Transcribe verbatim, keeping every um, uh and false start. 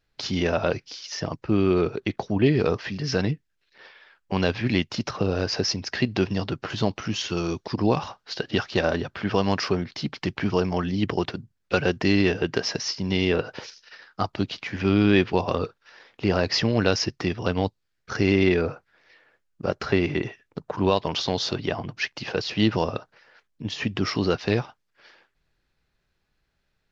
qui a, qui s'est un peu euh, écroulé euh, au fil des années. On a vu les titres euh, Assassin's Creed devenir de plus en plus euh, couloirs, c'est-à-dire qu'il y a, il y a plus vraiment de choix multiples, t'es plus vraiment libre de te balader, euh, d'assassiner euh, un peu qui tu veux et voir euh, les réactions. Là, c'était vraiment très, euh, bah, très couloir dans le sens, euh, il y a un objectif à suivre, euh, une suite de choses à faire.